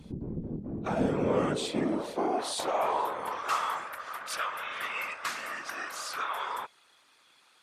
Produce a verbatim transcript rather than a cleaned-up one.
I want you for so long. Tell me, is it so?